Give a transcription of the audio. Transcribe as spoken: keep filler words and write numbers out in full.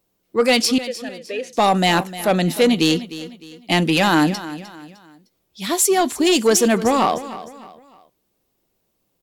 We're going to teach you some baseball math from infinity and beyond. Yasiel Puig was in a brawl.